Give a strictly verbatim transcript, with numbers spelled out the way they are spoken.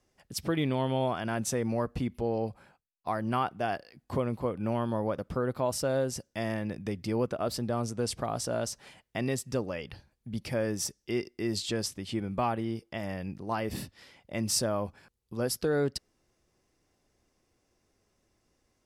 It's pretty normal, and I'd say more people are not that quote-unquote norm or what the protocol says, and they deal with the ups and downs of this process, and it's delayed because it is just the human body and life. And so let's throw... T-